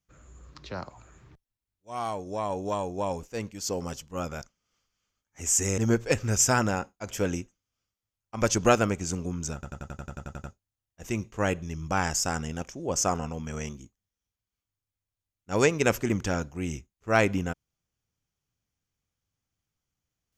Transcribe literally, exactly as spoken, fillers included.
Ciao. Wow, wow, wow, wow. Thank you so much brother. I say nimependa sana actually ambacho brother amekizungumza. I think pride ni mbaya sana, inatuua sana wanaume wengi. Na wengi nafikiri mta agree, pride ina